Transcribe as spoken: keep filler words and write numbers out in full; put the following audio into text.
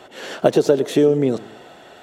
Отец Алексей Умин.